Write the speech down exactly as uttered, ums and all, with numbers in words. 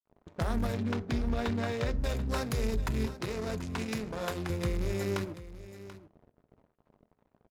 самой любимой на этой планете девочки моей.